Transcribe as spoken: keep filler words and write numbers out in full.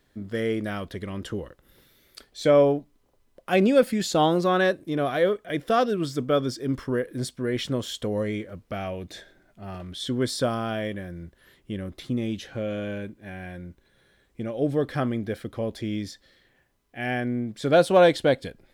they now take it on tour. So I knew a few songs on it. You know, I I thought it was about this impre- inspirational story about um, suicide and, you know, teenagehood and, you know, overcoming difficulties. And so that's what I expected.